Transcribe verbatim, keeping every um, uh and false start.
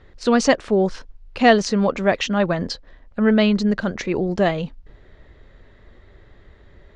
So I set forth, careless in what direction I went, and remained in the country all day.